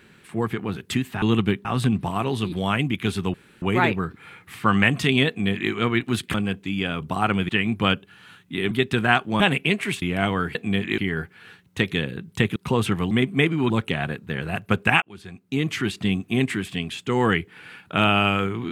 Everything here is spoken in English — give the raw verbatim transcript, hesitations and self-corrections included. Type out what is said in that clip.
four, if it was a two thousand, a little bit thousand bottles of wine because of the way right. they were fermenting it, and it, it, it was kind of at the uh, bottom of the thing. But you get to that one, kind of interesting hour hitting it here. Take a take a closer look. Maybe, maybe we'll look at it there. That, but that was an interesting, interesting story. Uh,